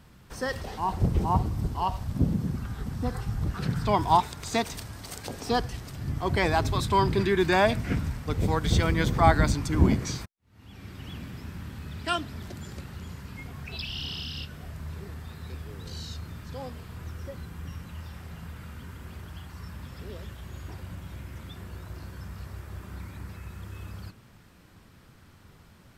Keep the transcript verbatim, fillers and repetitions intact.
Sit. Off, off, off. Sit. Storm, off. Sit. Sit. Okay, that's what Storm can do today. Look forward to showing you his progress in two weeks. Come. Storm. Sit.